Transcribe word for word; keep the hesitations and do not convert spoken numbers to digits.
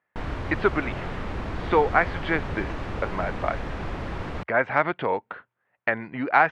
It's a belief. So I suggest this as my advice. Guys, have a talk, and you ask